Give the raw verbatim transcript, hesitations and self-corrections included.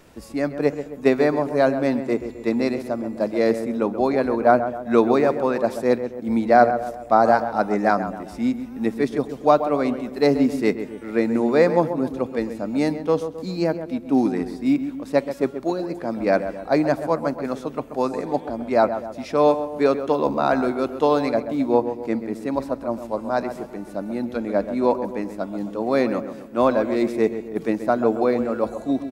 Siempre debemos realmente tener esa mentalidad de decir, lo voy a lograr, lo voy a poder hacer y mirar para adelante, ¿sí? En Efesios cuatro veintitrés dice, renovemos nuestros pensamientos y actitudes, ¿sí? O sea que se puede cambiar. Hay una forma en que nosotros podemos cambiar. Si yo veo todo malo y veo todo negativo, que empecemos a transformar ese pensamiento negativo en pensamiento bueno, ¿no? La Biblia dice, pensar lo bueno, lo justo,